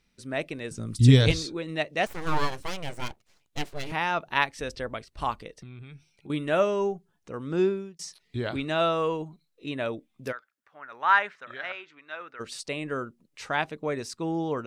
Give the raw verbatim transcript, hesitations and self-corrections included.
mechanisms. To, yes. And when that, that's the whole other thing is that if we have access to everybody's pocket, mm-hmm. we know their moods. Yeah. We know, you know, their point of life, their yeah. age. We know their standard traffic way to school or